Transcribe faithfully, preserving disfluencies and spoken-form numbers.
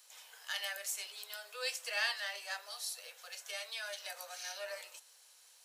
Ana Bercelino, nuestra Ana, digamos, eh, por este año es la gobernadora del distrito.